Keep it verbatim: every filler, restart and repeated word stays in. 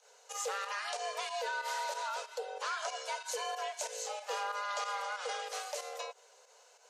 사랑해요 나 혼자 춤을 춥시다